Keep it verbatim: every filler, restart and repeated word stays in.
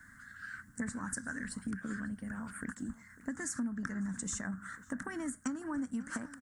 There's lots of others if you really want to get all freaky, but this one will be good enough to show. The point is, anyone that you pick